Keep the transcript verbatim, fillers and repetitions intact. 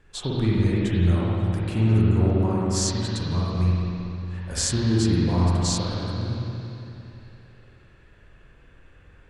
So be made to know that the king of the gold mine ceased to love me as soon as he lost sight of me.